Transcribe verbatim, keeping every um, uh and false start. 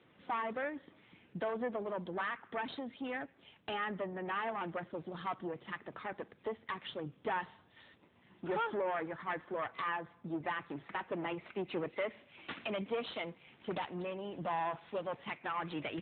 fibers. Those are the little black brushes here, and then the nylon bristles will help you attack the carpet, but this actually dusts your huh. floor, your hard floor, as you vacuum. So that's a nice feature with this, in addition to that mini ball swivel technology that you